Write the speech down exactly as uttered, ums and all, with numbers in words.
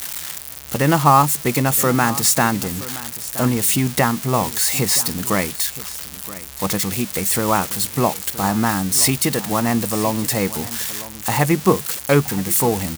but in a hearth big enough for a man to stand in, only a few damp logs hissed in the grate. What little heat they threw out was blocked by a man seated at one end of a long table, a heavy book open before him.